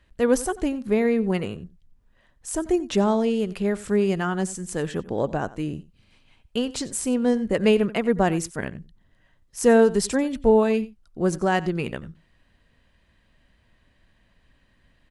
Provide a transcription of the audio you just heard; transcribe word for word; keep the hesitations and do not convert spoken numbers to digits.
There was something very winning, something jolly and carefree and honest and sociable about the ancient seaman that made him everybody's friend. So the strange boy was glad to meet him.